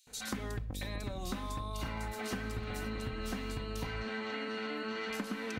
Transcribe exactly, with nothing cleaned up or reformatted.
skirt and along.